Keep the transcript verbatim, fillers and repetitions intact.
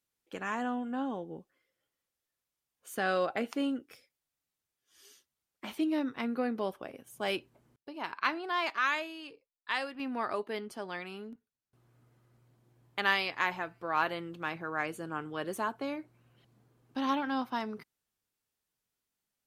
and I don't know. So I think, I think I'm I'm going both ways. Like, but yeah, I mean, I I I would be more open to learning, and I I have broadened my horizon on what is out there. But I don't know if I'm